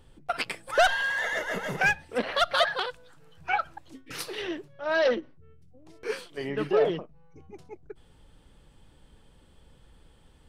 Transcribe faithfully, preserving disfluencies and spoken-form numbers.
Ơi. Đừng đi.